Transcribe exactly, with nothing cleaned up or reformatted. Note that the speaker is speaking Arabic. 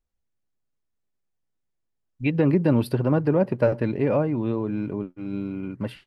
جدا جدا. واستخدامات دلوقتي بتاعت الاي اي والماشين